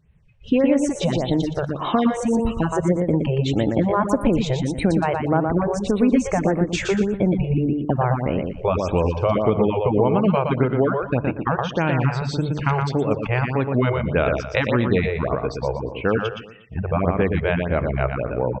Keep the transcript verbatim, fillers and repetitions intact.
Here are suggestions for harnessing positive engagement in lots of patients to invite loved ones to rediscover the truth and beauty of our faith. Plus, we'll talk with a local woman about the good work that the Archdiocesan Council of Catholic Women does every day throughout this local church, and about a big event coming up that will